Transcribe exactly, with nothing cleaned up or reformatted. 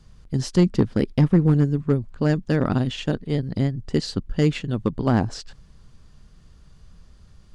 Instinctively, everyone in the room clamped their eyes shut in anticipation of a blast.